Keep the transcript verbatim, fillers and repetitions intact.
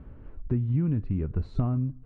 the unity of the Son